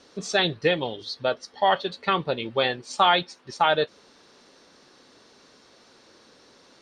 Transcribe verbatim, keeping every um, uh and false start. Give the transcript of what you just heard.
sang demos but parted company when Sykes decided